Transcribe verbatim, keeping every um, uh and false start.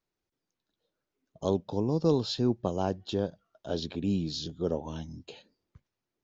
El color del seu pelatge és gris groguenc.